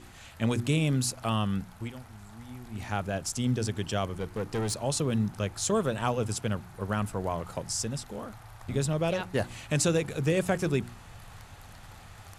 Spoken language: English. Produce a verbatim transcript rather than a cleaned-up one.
And with games, um, we don't really have that. Steam does a good job of it, but there was also an, like sort of an outlet that's been a, around for a while called Cinescore. You guys know about yeah. it? Yeah. And so they they effectively